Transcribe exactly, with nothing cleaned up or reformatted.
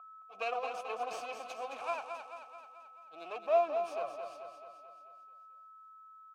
They don't want to, they want to see if it's really hot. And then they burn themselves.